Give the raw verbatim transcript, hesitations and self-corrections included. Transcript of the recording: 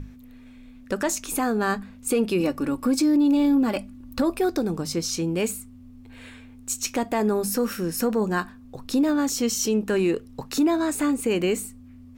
渡嘉敷さんはせんきゅうひゃくろくじゅうにねん生まれ、東京都のご出身です。父方の祖父祖母が沖縄出身という沖縄三世です。